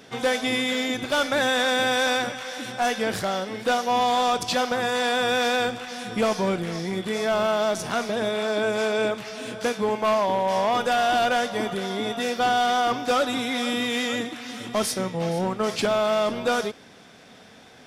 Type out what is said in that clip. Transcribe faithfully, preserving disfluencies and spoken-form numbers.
دگید غمه اگه خندقات کمه یا بریدی از همه بگو مادر اگه دیدی غم داری آسمونو کم داری